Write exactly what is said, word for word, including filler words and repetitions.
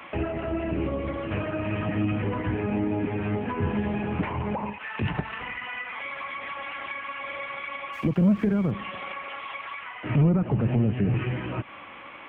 Lo que no esperabas. Nueva Coca-Cola Cero.